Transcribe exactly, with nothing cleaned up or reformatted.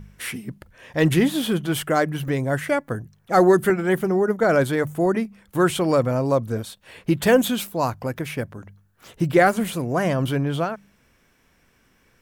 sheep, and Jesus is described as being our shepherd. Our word for today from the Word of God, Isaiah forty, verse eleven. I love this. He tends his flock like a shepherd. He gathers the lambs in his eye.